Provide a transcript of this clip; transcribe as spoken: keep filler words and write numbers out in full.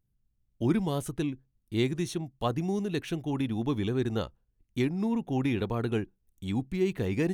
ഒരു മാസത്തിൽ ഏകദേശം പതിമൂന്ന് ലക്ഷം കോടി രൂപ വില വരുന്ന എണ്ണൂറ് കോടി ഇടപാടുകൾ യു. പി. ഐ. കൈകാര്യം